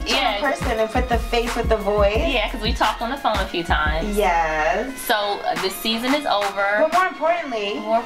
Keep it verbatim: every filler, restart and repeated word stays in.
yeah. in person and put the face with the voice. Yeah, because we talked on the phone a few times. Yes. So uh, this season is over. But more importantly, more